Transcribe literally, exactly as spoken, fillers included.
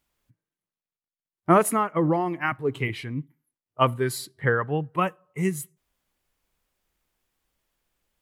Now, that's not a wrong application of this parable, but is